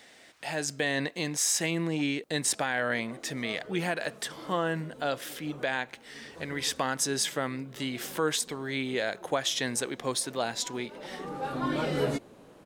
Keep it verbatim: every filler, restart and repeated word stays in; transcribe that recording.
has been insanely inspiring to me. We had a ton of feedback and responses from the first three uh, questions that we posted last week.